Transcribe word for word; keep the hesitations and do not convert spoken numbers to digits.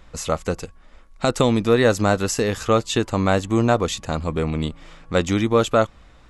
پس رفتته. حتی امیدواری از مدرسه اخراج شه تا مجبور نباشی تنها بمونی و جوری باش بر